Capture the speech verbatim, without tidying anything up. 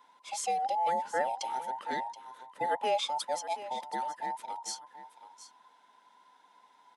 She seemed in no hurry to have a clue, for her patience was mingled with her confidence.